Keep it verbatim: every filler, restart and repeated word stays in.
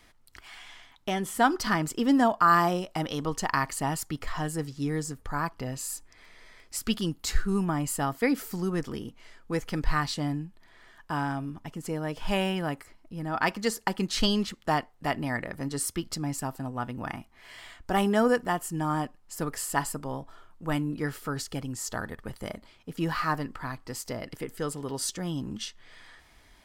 And sometimes, even though I am able to access, because of years of practice, speaking to myself very fluidly with compassion, um, I can say like, hey, like, you know, I can just, I can change that, that narrative and just speak to myself in a loving way. But I know that that's not so accessible when you're first getting started with it. If you haven't practiced it, if it feels a little strange.